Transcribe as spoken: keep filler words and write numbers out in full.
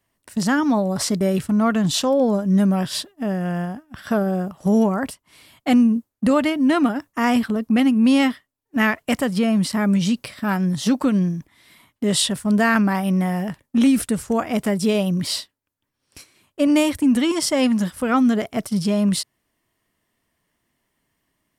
verzamel-cd van Northern Soul nummers uh, gehoord. En door dit nummer eigenlijk ben ik meer naar Etta James haar muziek gaan zoeken. Dus uh, vandaar mijn uh, liefde voor Etta James. In negentien drieënzeventig veranderde Etta James